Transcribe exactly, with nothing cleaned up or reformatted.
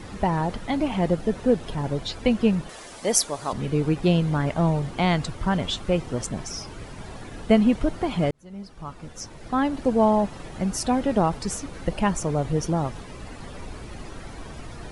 bad and ahead of the good cabbage, thinking, "This will help me to regain my own and to punish faithlessness." Then he put the heads in his pockets, climbed the wall, and started off to seek the castle of his love.